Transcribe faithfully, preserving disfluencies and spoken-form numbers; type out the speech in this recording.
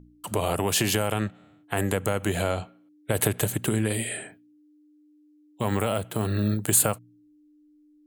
كبار وشجارا عند بابها لا تلتفت إليه، وامرأة بساق